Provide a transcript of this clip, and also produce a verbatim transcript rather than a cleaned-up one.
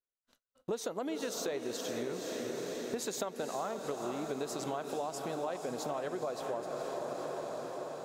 Listen, let me just say this to you. This is something I believe, and this is my philosophy in life, and it's not everybody's philosophy.